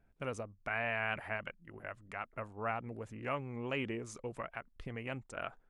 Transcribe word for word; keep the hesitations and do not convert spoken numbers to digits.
That is a bad habit you have got of riding with young ladies over at Pimienta.